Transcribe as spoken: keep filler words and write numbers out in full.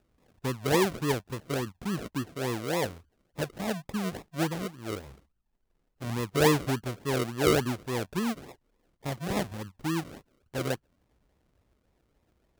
that those who have preferred peace before war have had peace without war, and that those who preferred war before peace have not had peace at all.